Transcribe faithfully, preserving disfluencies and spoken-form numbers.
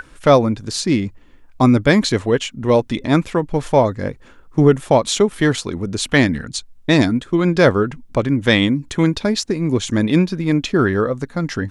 fell into the sea, on the banks of which dwelt the Anthropophagi, who had fought so fiercely with the Spaniards, and who endeavored, but in vain, to entice the Englishmen into the interior of the country.